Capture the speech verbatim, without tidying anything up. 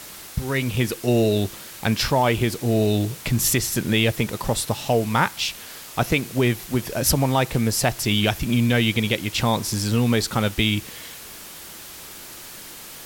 bring his all and try his all consistently, I think, across the whole match. I think with, with uh, someone like a Musetti, I think you know you're going to get your chances and almost kind of be